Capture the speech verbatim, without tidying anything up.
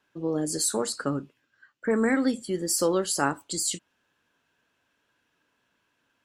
available as a source code, primarily through the SolarSoft distribution.